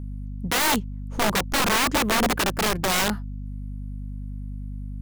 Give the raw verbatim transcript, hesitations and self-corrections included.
டேய், உங்க அப்பா ரோட்ல விழுந்து கிடக்குறாருடா.